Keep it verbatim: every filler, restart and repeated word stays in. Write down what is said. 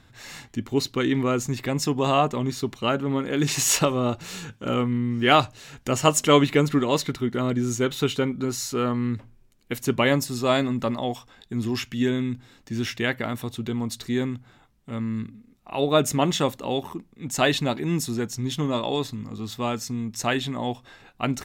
Die Brust bei ihm war jetzt nicht ganz so behaart, auch nicht so breit, wenn man ehrlich ist, aber ähm, ja, das hat es, glaube ich, ganz gut ausgedrückt, einmal dieses Selbstverständnis, ähm, F C Bayern zu sein und dann auch in so Spielen diese Stärke einfach zu demonstrieren, ähm, auch als Mannschaft auch ein Zeichen nach innen zu setzen, nicht nur nach außen. Also es war jetzt ein Zeichen auch an